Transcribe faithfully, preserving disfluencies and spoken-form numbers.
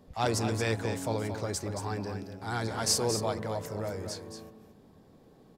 I was in the vehicle following closely behind him, and I, I saw the bike go off the road.